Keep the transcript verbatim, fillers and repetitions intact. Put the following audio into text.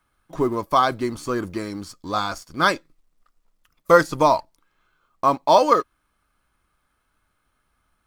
quick with a five-game slate of games last night. First of all, um, all we're